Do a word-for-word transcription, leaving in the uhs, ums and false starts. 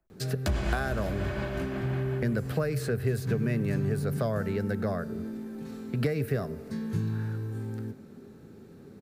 idol in the place of his dominion, his authority in the garden. He gave him